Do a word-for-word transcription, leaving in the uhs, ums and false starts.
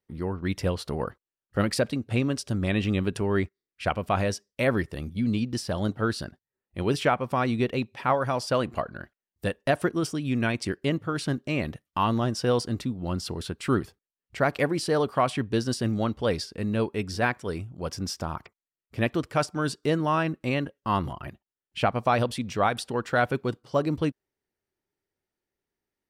your retail store. From accepting payments to managing inventory, Shopify has everything you need to sell in person. And with Shopify, you get a powerhouse selling partner that effortlessly unites your in-person and online sales into one source of truth. Track every sale across your business in one place and know exactly what's in stock. Connect with customers in-line and online. Shopify helps you drive store traffic with plug-and-play